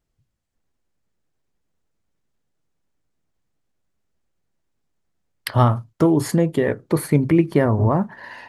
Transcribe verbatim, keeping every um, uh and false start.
हाँ, तो उसने क्या, तो सिंपली क्या हुआ